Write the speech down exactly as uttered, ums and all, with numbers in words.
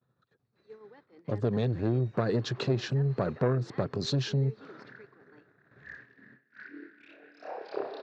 of the men who, by education, by birth, by position,